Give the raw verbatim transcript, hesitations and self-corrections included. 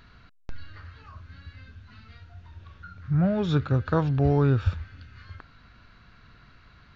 музыка ковбоев